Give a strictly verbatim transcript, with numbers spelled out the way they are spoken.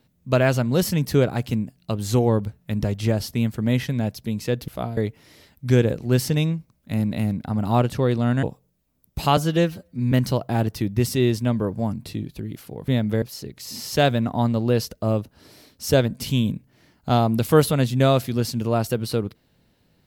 But as I'm listening to it, I can absorb and digest the information that's being said. I'm very good at listening, and, and I'm an auditory learner. Positive mental attitude. This is number one, two, three, four, five, six, seven on the list of seventeen. Um, the first one, as you know, if you listened to the last episode,